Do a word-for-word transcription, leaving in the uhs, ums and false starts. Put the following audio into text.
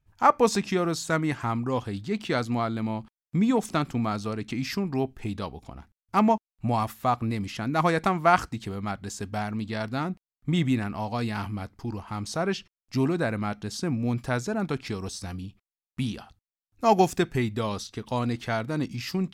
عباس کیارستمی همراه یکی از معلما میافتن تو مزاره که ایشون رو پیدا بکنن، اما موفق نمیشن. نهایتا وقتی که به مدرسه برمیگردن میبینن آقای احمدپور و همسرش جلو در مدرسه منتظرن تا کیارستمی بیاد. ناگفته پیداست که قانع کردن ایشون